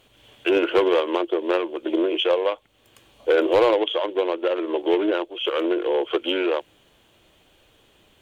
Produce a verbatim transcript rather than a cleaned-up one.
in xogda maanta meel badilmo insha Allah horana ugu socon doona daar ilmagoobiyaha ku soconay oo fadhiyada